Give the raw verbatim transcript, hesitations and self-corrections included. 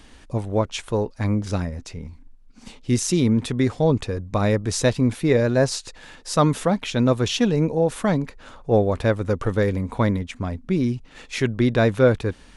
of watchful anxiety. He seemed to be haunted by a besetting fear lest some fraction of a shilling or franc, or whatever the prevailing coinage might be, should be diverted